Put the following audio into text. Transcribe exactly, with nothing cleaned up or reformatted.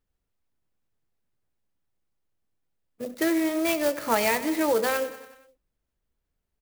就是那个烤鸭，就是我当时